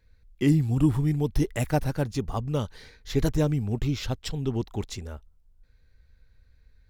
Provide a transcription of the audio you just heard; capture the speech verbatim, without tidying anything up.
এই মরুভূমির মধ্যে একা থাকার যে ভাবনা, সেটাতে আমি মোটেই স্বাচ্ছন্দ্য বোধ করছি না।